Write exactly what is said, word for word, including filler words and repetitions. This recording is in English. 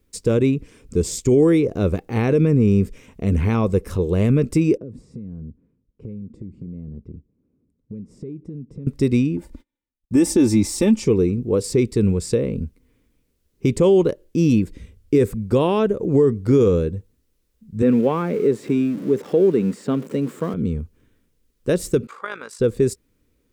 study the story of Adam and Eve and how the calamity of sin came to humanity. When Satan tempted Eve, this is essentially what Satan was saying. He told Eve, if God were good, then why is he withholding something from you? That's the premise of his